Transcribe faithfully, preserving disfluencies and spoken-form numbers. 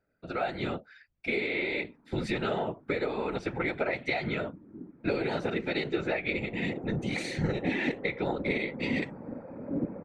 otro año que funcionó, pero no sé por qué para este año lo volvieron a hacer diferente, o sea que no entiendo. Es como que